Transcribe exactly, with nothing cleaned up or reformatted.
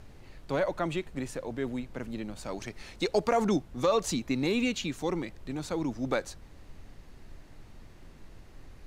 To je okamžik, kdy se objevují první dinosauři. Ti opravdu velcí, ty největší formy dinosaurů vůbec.